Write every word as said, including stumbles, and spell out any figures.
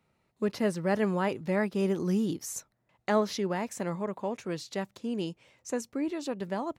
which has red and white variegated leaves. L S U Ag Center horticulturist Jeff Keeney says breeders are developing